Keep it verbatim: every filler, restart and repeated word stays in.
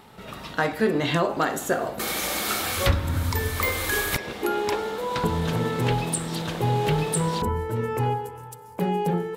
I couldn't help myself.